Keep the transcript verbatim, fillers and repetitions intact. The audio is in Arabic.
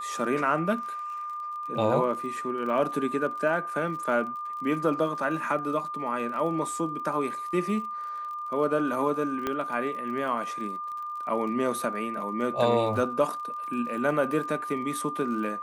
الشرايين عندك اللي اه هو فيه شغل الارتري كده بتاعك، فاهم؟ فبيفضل ضغط عليه لحد ضغط معين، اول ما الصوت بتاعه يختفي هو ده اللي هو ده اللي بيقولك عليه ال مية وعشرين او ال مية وسبعين او ال مية وتمانين، ده اه الضغط اللي انا قدرت اكتم بيه صوت ال-